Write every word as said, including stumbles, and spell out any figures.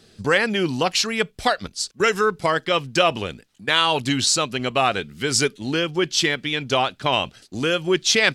Brand new luxury apartments. River Park of Dublin. Now do something about it. Visit live with champion dot com. Live with Champion.